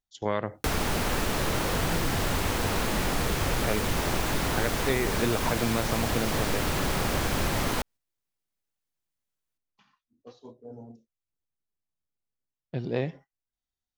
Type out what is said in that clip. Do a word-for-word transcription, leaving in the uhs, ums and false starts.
صغيرة. حلو. حاجات ايه إيه الحجم مثلا ممكن يبقى قد ايه؟ الايه؟